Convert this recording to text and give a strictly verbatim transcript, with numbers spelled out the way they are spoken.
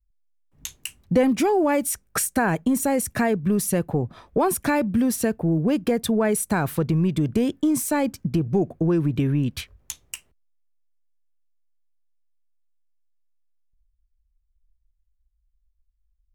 dem draw white star inside sky blue circle. One sky blue circle wey get white star for the middle dey inside the book wey we dey read.